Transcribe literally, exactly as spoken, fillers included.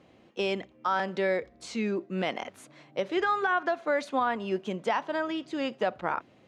in under two minutes. If you don't love the first one, you can definitely tweak the prompt.